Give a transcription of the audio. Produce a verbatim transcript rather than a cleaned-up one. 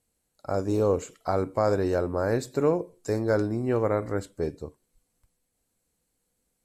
A Dios, al padre y al maestro, tenga el niño gran respeto.